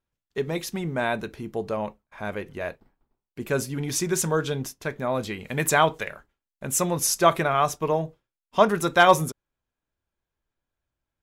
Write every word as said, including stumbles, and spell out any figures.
it makes me mad that people don't have it yet. Because when you see this emergent technology, and it's out there, and someone's stuck in a hospital, hundreds of thousands